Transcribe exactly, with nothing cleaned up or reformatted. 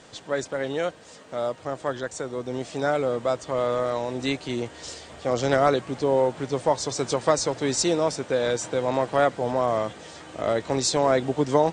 Je pouvais espérer mieux. Euh, première fois que j'accède aux demi-finales, euh, battre euh, Andy qui, qui en général est plutôt, plutôt fort sur cette surface, surtout ici, non, c'était, c'était vraiment incroyable pour moi. Euh, conditions avec beaucoup de vent.